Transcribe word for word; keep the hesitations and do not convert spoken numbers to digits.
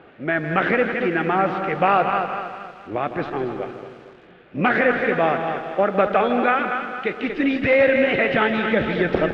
मैं मगरिब की नमाज के बाद वापस आऊंगा, मगरिब के बाद, और बताऊंगा कि कितनी देर में है जानी कैफियत।